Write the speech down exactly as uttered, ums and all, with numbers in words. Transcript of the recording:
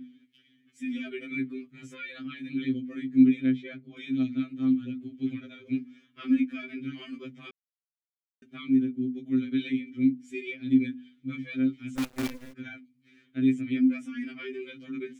Syria விடமளிக்கும் ரசாயன ஆயுதங்களை ஒப்படைக்கும்படி Russia கோரியதால் தான் தாம் அதற்கு ஒப்புக்கொண்டதாகவும் அமெரிக்காவின் ராணுவ தாம் இதற்கு ஒப்புக்கொள்ளவில்லை என்றும் சிரிய அதிபர் பஷர் அல் அசாத் தெரிவித்திருக்கிறார். அதே சமயம் ரசாயன ஆயுதங்கள் தொடர்பில்